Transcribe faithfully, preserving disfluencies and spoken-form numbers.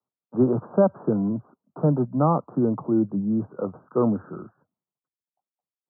The exceptions tended not to include the use of skirmishers.